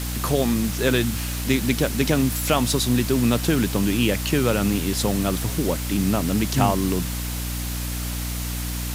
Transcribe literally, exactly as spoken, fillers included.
kon, eller det, det, kan, det kan framstå som lite onaturligt om du E Q:ar den i, i sång alldeles för hårt innan. Den blir kall och